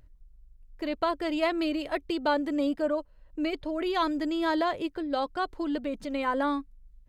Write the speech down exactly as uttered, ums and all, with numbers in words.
कृपा करियै मेरी हट्टी बंद नेईं करो। में थोह्ड़ी आमदनी आह्‌ला इक लौह्का फुल्ल बेचने आह्‌ला आं।